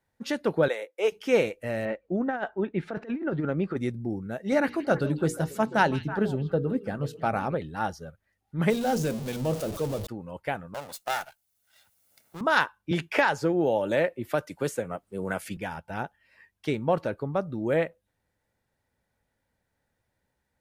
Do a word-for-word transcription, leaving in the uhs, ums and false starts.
Il concetto qual è? È che eh, una, il fratellino di un amico di Ed Boon gli ha raccontato di questa fatality presunta dove Kano sparava il laser, ma il laser nel Mortal Kombat uno Kano non lo spara, ma il caso vuole, infatti questa è una, è una figata, che in Mortal Kombat due